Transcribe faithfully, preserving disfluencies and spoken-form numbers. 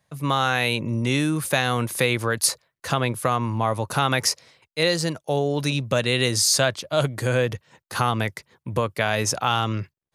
of my newfound favorites coming from Marvel Comics. It is an oldie, but it is such a good comic book, guys. Um,